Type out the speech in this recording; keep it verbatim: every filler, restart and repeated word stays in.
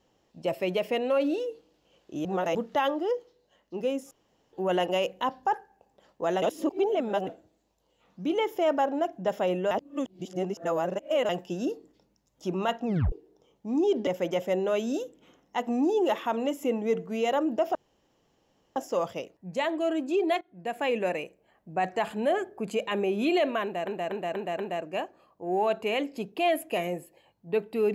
jafe-jafe noyyi mara bu tàng ngay wala ngay apat wala sukuñ le mag bi le feebar nag dafay lor di dawal rank yi ci mag ñi jafe-jafe noyyi ak ñi nga xam ne seen wér-gu-yaram dafa sooxe jàngoro ji nag dafay lore ba tax na ku ci amee yile mandar ndar ndar ndar ndarga wooteel ci quinze quinze docteur